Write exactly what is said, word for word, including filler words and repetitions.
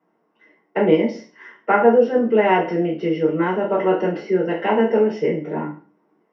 A més, paga dos empleats a mitja jornada per l'atenció de cada telecentre.